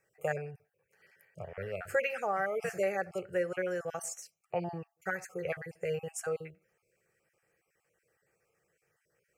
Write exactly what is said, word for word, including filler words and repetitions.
them oh, yeah. pretty hard. They had they literally lost um, practically everything. So